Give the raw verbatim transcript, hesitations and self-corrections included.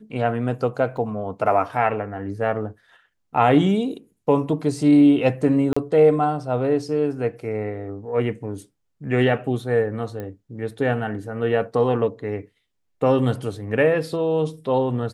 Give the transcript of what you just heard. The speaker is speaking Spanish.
y a mí me toca como trabajarla, analizarla. Ahí, pon tú que sí he tenido temas a veces de que, oye, pues yo ya puse, no sé, yo estoy analizando ya todo lo que, todos nuestros ingresos, todos